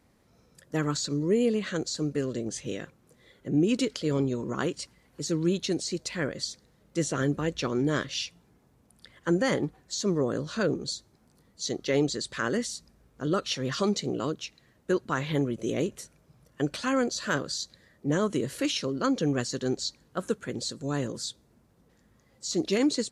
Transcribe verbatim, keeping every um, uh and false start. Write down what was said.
There are some really handsome buildings here. Immediately on your right is a Regency Terrace, designed by John Nash. And then some royal homes. St James's Palace, a luxury hunting lodge built by Henry the Eighth, and Clarence House, now the official London residence of the Prince of Wales. St James's